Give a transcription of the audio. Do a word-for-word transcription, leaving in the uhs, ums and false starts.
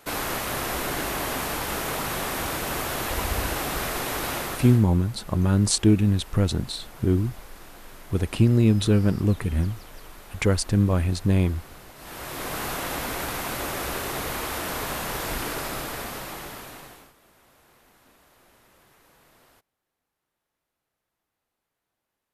few moments, a man stood in his presence, who, with a keenly observant look at him, addressed him by his name.